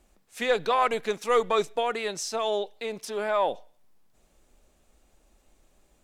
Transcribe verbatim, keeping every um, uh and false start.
Fear God, who can throw both body and soul into hell.